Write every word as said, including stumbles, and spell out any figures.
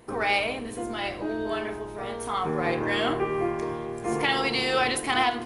Gray, and this is my wonderful friend Tom Bridegroom. This is kind of what we do. I just kind of have